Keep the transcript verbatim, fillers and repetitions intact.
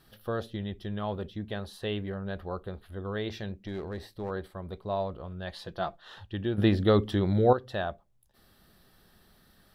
First, you need to know that you can save your network configuration to restore it from the cloud on next setup. To do this, go to More tab,